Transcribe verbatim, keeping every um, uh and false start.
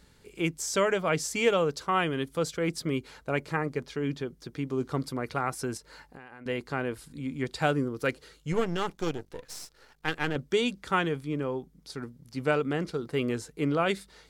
It's sort of, I see it all the time, and it frustrates me that I can't get through to, to people who come to my classes, and they kind of, you, you're telling them, it's like, you are not good at this. And, and a big kind of, you know, sort of developmental thing is, in life,